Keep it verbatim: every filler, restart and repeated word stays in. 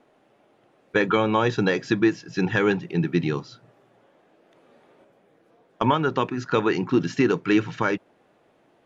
Background noise on the exhibits is inherent in the videos. Among the topics covered include the state of play for five G,